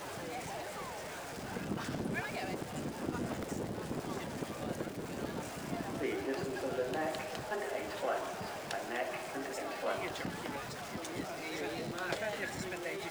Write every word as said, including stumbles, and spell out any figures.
Where am I going? The distance of the neck and eight lengths. A neck and eight lengths.